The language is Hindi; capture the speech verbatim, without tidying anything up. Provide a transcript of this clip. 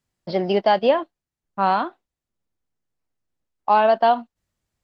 जल्दी बता दिया। हाँ। और बताओ।